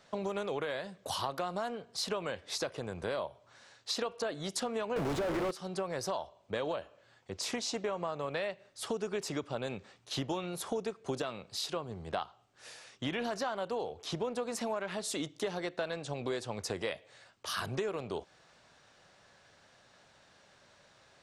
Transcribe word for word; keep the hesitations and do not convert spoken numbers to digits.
정부는 올해 과감한 실험을 시작했는데요. 실업자 이천 명을 무작위로 선정해서 매월 칠십여만 원의 소득을 지급하는 기본소득 보장 실험입니다. 일을 하지 않아도 기본적인 생활을 할 수 있게 하겠다는 정부의 정책에 반대 여론도